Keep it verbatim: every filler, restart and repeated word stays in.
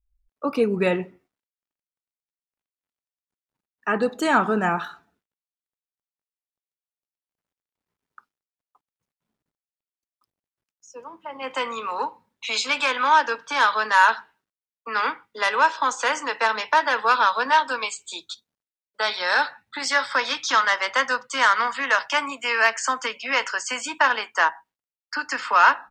Ok Google. Adopter un renard. Selon Planète Animaux, puis-je légalement adopter un renard? Non, la loi française ne permet pas d'avoir un renard domestique. D'ailleurs, plusieurs foyers qui en avaient adopté un ont vu leur canidé accent aigu être saisis par l'État. Toutefois,